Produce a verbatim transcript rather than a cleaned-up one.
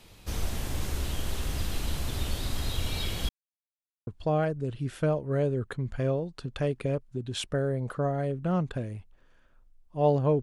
replied that he felt rather compelled to take up the despairing cry of Dante. All hope